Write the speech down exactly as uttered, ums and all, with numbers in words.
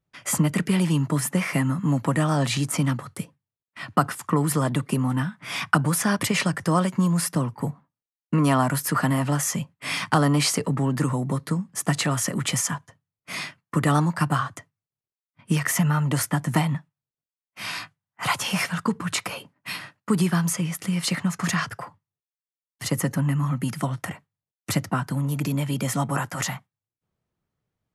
S netrpělivým povzdechem mu podala lžíci na boty. Pak vklouzla do kimona a bosá přešla k toaletnímu stolku. Měla rozcuchané vlasy, ale než si obul druhou botu, stačila se učesat. Podala mu kabát. Jak se mám dostat ven? Raději chvilku počkej. Podívám se, jestli je všechno v pořádku. Přece to nemohl být Walter. Před pátou nikdy nevyjde z laboratoře.